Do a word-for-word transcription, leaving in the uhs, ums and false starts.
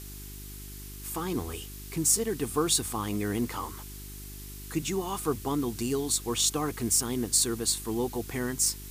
Finally, consider diversifying your income. Could you offer bundle deals or start a consignment service for local parents?